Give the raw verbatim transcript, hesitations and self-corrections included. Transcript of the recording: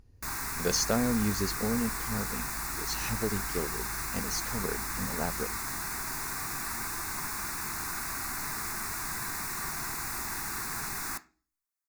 The style uses ornate carving, is heavily gilded, and is covered in elaborate